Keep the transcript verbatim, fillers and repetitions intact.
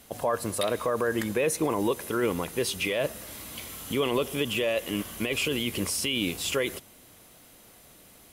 parts inside a carburetor, you basically want to look through them. Like this jet, you want to look through the jet and make sure that you can see straight